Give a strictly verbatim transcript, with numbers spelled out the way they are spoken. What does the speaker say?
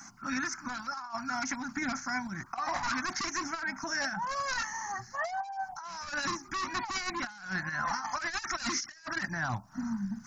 Look at this one. Oh no, she was being a friend with it. Oh, the kitchen's running clear. Oh, he's beating the candy out of it now. Oh, look at this one. He's stabbing it now.